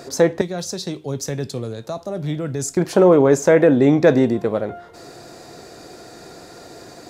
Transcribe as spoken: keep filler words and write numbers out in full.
Website থেকে আসছে সেই ওয়েবসাইটে চলে যায়। তো আপনারা ভিডিও ডেসক্রিপশনে ওই ওয়েবসাইটের লিঙ্কটা দিয়ে দিতে পারেন।